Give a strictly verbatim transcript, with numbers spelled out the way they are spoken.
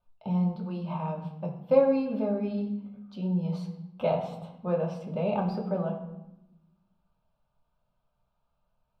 and we have a very, very genius guest with us today. I'm super lucky.